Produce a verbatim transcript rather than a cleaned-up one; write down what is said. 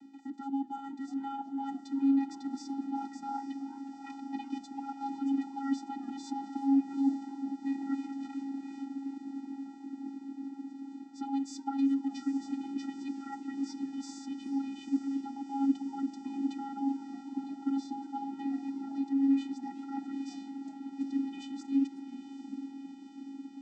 The double bind is now one to be next to the solid oxide. Each molecule is reversed from the sulfur. So in spite of intrinsic intrinsic arguments in this situation, the double bond want to be internal. The person already diminishes that preference. It diminishes the